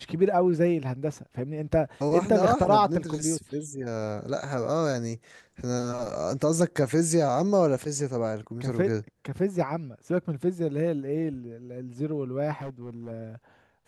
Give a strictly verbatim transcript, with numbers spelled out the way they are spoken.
مش كبير قوي زي الهندسه، فاهمني؟ انت هو انت اللي احنا اه احنا اخترعت بندرس الكمبيوتر. فيزياء، لا ه- اه يعني احنا، انت قصدك كفيزياء عامة ولا فيزياء تبع الكمبيوتر كف... وكده؟ كفيزياء عامه، سيبك من الفيزياء اللي هي الايه ال- ال- الزيرو والواحد